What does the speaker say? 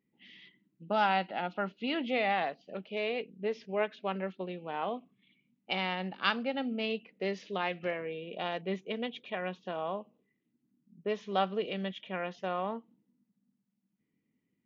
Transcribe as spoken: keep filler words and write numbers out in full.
But uh, for Vue.js, okay, this works wonderfully well. And I'm gonna make this library, uh, this image carousel, this lovely image carousel.